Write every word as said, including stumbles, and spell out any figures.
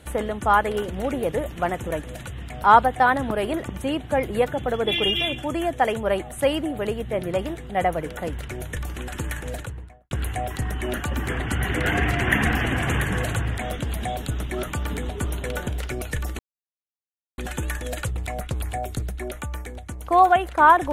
செல்லும் பாதையை மூடியது வனத்துறை. ஆபத்தான முறையில் ஜீப்கள் இயக்கப்படுவது குறித்து புதிய தலைமுறை செய்தி வெளியிட்ட நிலையில் நடவடிக்கை. கோவை கார்